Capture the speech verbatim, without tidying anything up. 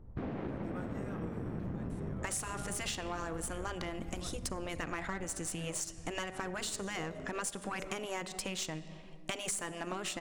I saw a physician while I was in London, and he told me that my heart is diseased, and that if I wish to live, I must avoid any agitation, any sudden emotion.